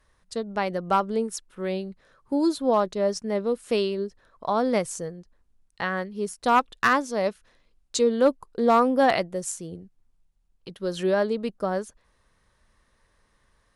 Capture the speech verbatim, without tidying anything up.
by the bubbling spring whose waters never failed or lessened, and he stopped as if to look longer at the scene. It was really because